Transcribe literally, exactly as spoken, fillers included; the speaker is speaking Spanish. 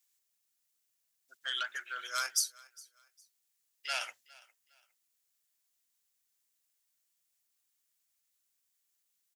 en la que en realidad es. Claro,